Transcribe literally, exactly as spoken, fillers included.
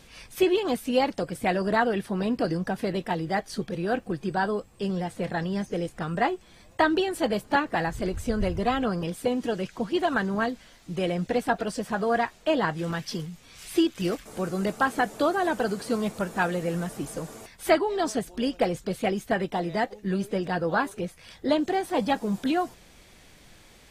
Si bien es cierto que se ha logrado el fomento de un café de calidad superior cultivado en las serranías del Escambray, también se destaca la selección del grano en el centro de escogida manual de la empresa procesadora Eladio Machín, sitio por donde pasa toda la producción exportable del macizo. Según nos explica el especialista de calidad Luis Delgado Vázquez, la empresa ya cumplió